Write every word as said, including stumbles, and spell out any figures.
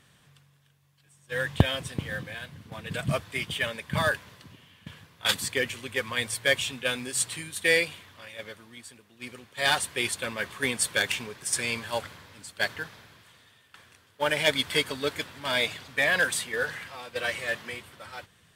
This is Eric Johnson here, man. Wanted to update you on the cart. I'm scheduled to get my inspection done this Tuesday. I have every reason to believe it'll pass based on my pre-inspection with the same health inspector. I want to have you take a look at my banners here uh, that I had made for the hot